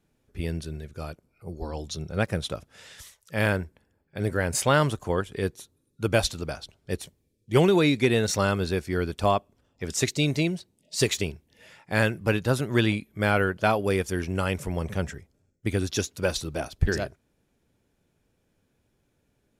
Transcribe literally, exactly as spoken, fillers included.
and they've got Worlds and, and that kind of stuff. And and the Grand Slams, of course, it's the best of the best. It's the only way you get in a slam is if you're the top. If it's sixteen teams, sixteen. And but it doesn't really matter that way if there's nine from one country, because it's just the best of the best, period.